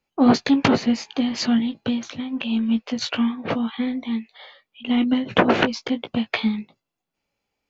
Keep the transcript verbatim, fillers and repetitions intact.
Austin possessed a solid baseline game with a strong forehand and reliable two-fisted backhand.